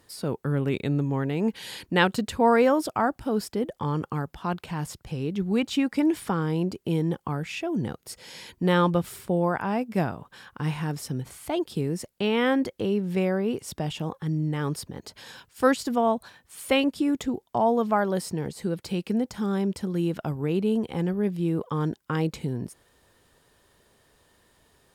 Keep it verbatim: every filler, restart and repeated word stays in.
so early in the morning. Now, tutorials are posted on our podcast page, which you can find in our show notes. Now, before I go, I have some thank yous and a very special announcement. First of all, thank you to all of our listeners who have taken the time to leave a rating and a review on iTunes.